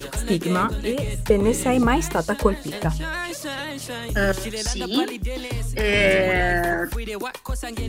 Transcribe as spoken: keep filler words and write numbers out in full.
stigma e se ne sei mai stata colpita. Uh, sì, eh,